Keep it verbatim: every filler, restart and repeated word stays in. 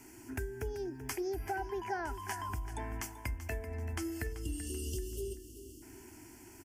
P. P for peacock.